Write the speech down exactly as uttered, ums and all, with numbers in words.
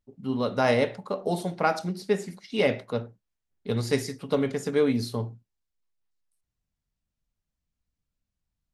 do- da época ou são pratos muito específicos de época. Eu não sei se tu também percebeu isso.